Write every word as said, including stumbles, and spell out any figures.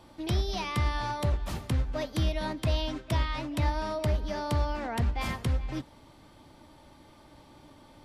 me out. But you don't think I know what you're about. We